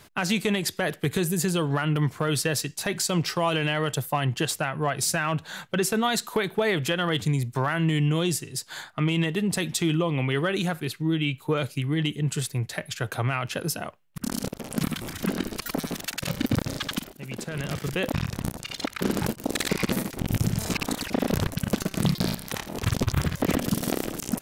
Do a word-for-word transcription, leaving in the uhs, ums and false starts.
As you can expect, because this is a random process, it takes some trial and error to find just that right sound, but it's a nice quick way of generating these brand new noises. I mean, it didn't take too long and we already have this really quirky, really interesting texture come out. Check this out. Maybe turn it up a bit.